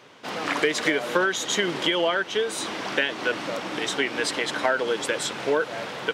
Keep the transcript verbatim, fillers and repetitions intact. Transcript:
Basically the first two gill arches, that the, basically in this case cartilage that support the